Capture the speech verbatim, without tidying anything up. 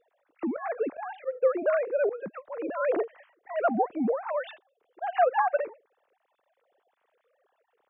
one thirty-nine, one twenty-nine, and I'm working more hours. Look what's happening.